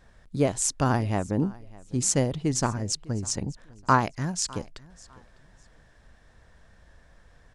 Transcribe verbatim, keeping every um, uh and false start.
Yes, by heaven, he said, his eyes blazing, I ask it.